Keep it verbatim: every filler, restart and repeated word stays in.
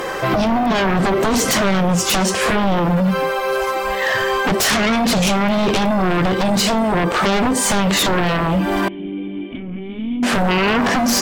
You know that this time is just for you. A time to journey inward into your private sanctuary. For all